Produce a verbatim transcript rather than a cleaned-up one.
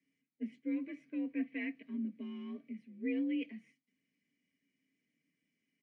The stroboscope effect on the ball is really a